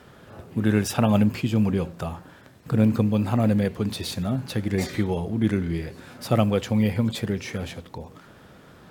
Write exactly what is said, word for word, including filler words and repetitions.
우리를 사랑하는 피조물이 없다. 그는 근본 하나님의 본체시나 자기를 비워 우리를 위해 사람과 종의 형체를 취하셨고